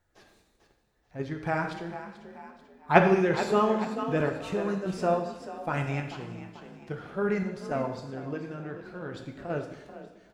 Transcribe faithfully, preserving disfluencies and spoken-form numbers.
As your pastor, I believe there are some that are killing themselves financially. They're hurting themselves and they're living under a curse because